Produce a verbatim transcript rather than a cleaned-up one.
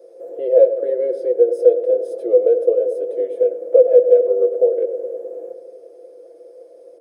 He had previously been sentenced to a mental institution but had never reported.